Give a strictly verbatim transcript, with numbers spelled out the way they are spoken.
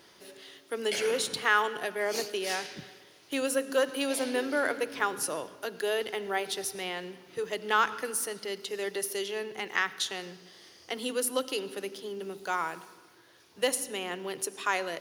from the Jewish town of Arimathea. He was a good he was a member of the council, a good and righteous man who had not consented to their decision and action, and he was looking for the kingdom of God. This man went to Pilate